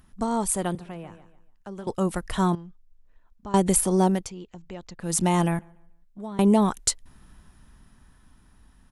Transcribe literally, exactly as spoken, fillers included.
"Bah," said Andrea, a little overcome by the solemnity of Bertuccio's manner. "Why not?"